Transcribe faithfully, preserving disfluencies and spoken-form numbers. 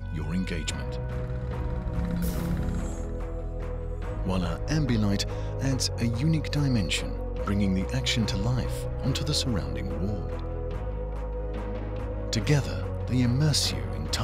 your engagement. While our Ambilight adds a unique dimension, bringing the action to life onto the surrounding wall. Together, they immerse you in